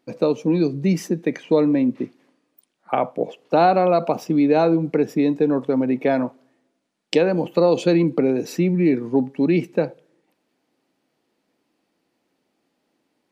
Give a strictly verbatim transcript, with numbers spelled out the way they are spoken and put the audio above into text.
Estados Unidos dice textualmente: apostar a la pasividad de un presidente norteamericano que ha demostrado ser impredecible y rupturista